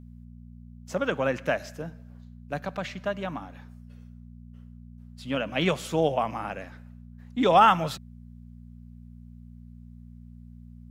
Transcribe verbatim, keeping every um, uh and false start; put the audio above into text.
Sapete qual è il test? La capacità di amare. Signore, ma io so amare. Io amo.